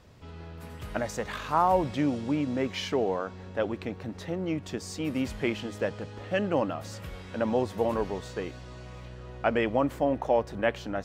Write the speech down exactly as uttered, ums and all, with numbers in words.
And I said, how do we make sure that we can continue to see these patients that depend on us in the most vulnerable state? I made one phone call to NextGen. I